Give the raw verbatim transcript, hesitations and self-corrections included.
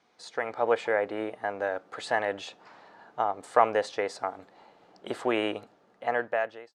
string publisher I D and the percentage um, from this JSON. If we entered bad JSON,